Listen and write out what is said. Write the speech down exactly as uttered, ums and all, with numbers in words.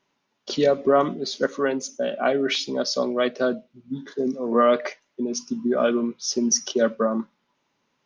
Kia Brum is referenced by Irish singer-songwriter Declan O'Rourke in his debut album "Since Kia Brum".